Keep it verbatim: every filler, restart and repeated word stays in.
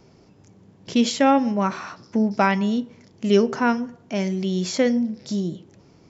Kishore Mahbubani Liu Kang and Lee Seng Gee